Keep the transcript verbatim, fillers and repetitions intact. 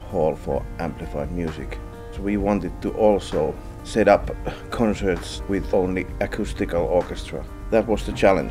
hall for amplified music. So we wanted to also set up concerts with only acoustical orchestra. That was the challenge.